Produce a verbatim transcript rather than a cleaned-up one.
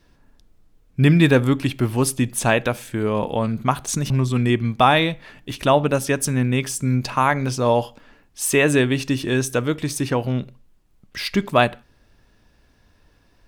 Nimm dir da wirklich bewusst die Zeit dafür und mach es nicht nur so nebenbei. Ich glaube, dass jetzt in den nächsten Tagen das auch sehr, sehr wichtig ist, da wirklich sich auch ein Stück weit